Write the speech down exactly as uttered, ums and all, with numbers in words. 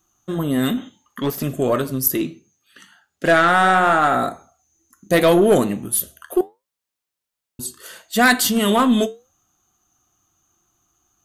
da manhã, ou cinco horas, não sei, pra pegar o ônibus. Já tinha uma